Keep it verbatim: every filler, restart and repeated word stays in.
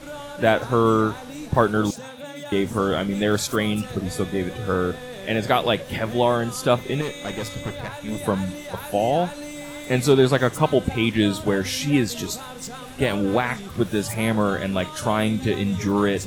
that her partner gave her. I mean, they're estranged, but he still gave it to her. And it's got like Kevlar and stuff in it, I guess, to protect you from a fall. And so there's like a couple pages where she is just getting whacked with this hammer and like trying to endure it